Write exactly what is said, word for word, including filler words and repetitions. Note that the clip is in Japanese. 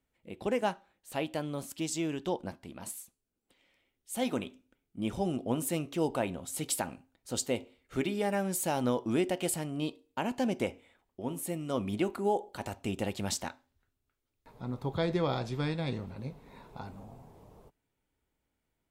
これが最短のスケジュールとなっています。最後に、日本温泉協会の関さん、そしてフリーアナウンサーの植竹さんに改めて温泉の魅力を語っていただきました。あの都会では味わえないようなね、あの